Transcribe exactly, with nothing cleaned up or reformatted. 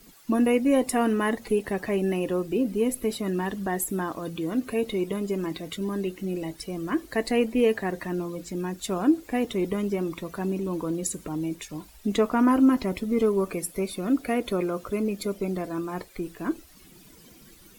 Mondo idhi e taon mar Thika ka in Nairobi, dhi e stesen mar bas ma Odeon, kaeto idonje matatu mondik ni Latema, kata idhi e kar kano weche machon, kaeto idonje mtoka miluongo ni Super Metro. Mtoka mar matatu biro wuok e stesen, kaeto olokre michop e ndara mar Thika.